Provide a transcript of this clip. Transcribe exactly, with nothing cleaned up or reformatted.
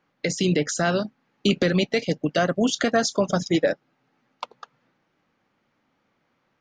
es indexado y permite ejecutar búsquedas con facilidad.